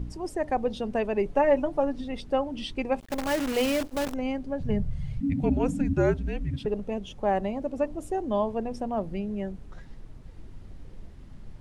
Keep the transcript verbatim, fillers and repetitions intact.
Se você acaba de jantar e vai deitar, ele não faz a digestão, diz que ele vai ficando mais lento, mais lento, mais lento. E com a moça idade, né, amiga? Chegando perto dos quarenta, apesar que você é nova, né? Você é novinha.